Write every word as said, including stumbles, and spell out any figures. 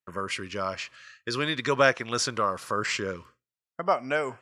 anniversary, Josh, is we need to go back and listen to our first show. How about no?